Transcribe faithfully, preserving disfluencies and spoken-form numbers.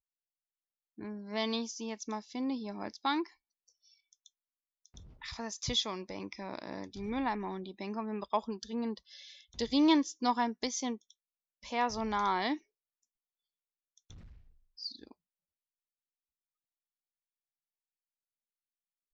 Wenn ich sie jetzt mal finde, hier Holzbank. Ach, was ist Tische und Bänke? Äh, die Mülleimer und die Bänke. Und wir brauchen dringend, dringendst noch ein bisschen Personal. So.